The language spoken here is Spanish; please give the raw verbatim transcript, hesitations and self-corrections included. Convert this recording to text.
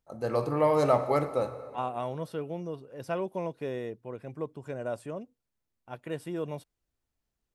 Del otro lado de la puerta. A, a unos segundos. Es algo con lo que, por ejemplo, tu generación ha crecido, no